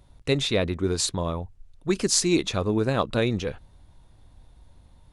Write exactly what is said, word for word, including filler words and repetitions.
Then she added with a smile, "We could see each other without danger."